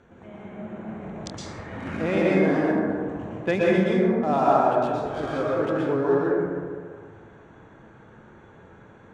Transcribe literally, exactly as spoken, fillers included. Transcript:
Amen. Thank you. Uh, just as a first word.